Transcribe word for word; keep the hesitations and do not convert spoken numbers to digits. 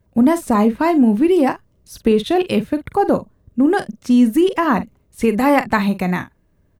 ᱚᱱᱟ ᱥᱟᱭ-ᱯᱷᱟᱭ ᱢᱩᱵᱷᱤ ᱨᱮᱭᱟᱜ special effect ᱠᱚᱫᱚ ᱱᱩᱱᱟᱹᱜ ᱪᱤᱡᱤ ᱟᱨ ᱥᱮᱫᱟᱭᱟᱜ ᱛᱟᱦᱮᱸ ᱠᱟᱱᱟ ᱾